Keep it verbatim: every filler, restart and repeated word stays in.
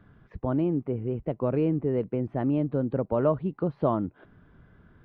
Exponentes de esta corriente del pensamiento antropológico son